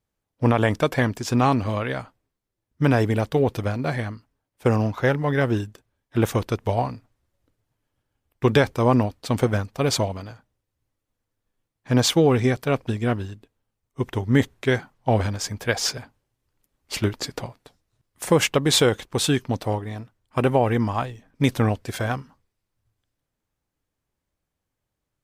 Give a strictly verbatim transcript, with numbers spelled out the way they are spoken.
Hon har längtat hem till sina anhöriga, men ej velat återvända hem förrän hon själv var gravid eller fött ett barn. Då detta var något som förväntades av henne. Hennes svårigheter att bli gravid upptog mycket av hennes intresse. Slutcitat. Första besöket på psykmottagningen hade varit i maj nittonhundraåttiofem.